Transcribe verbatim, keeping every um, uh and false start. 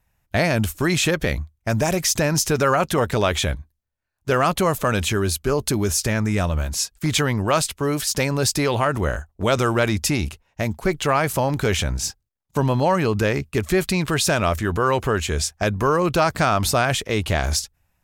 And free shipping, and that extends to their outdoor collection. Their outdoor furniture is built to withstand the elements, featuring rust-proof stainless steel hardware, weather-ready teak, and quick-dry foam cushions. For Memorial Day, get fifteen percent off your Burrow purchase at burrow.com slash ACAST